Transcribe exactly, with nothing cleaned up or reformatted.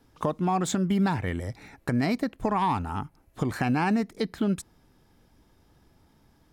قد مارسن بمهرلة قنيتت برعانا في الخنانة اتلون